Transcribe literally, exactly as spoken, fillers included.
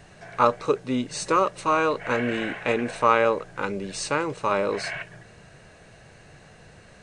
I'll put the start file and the end file and the sound files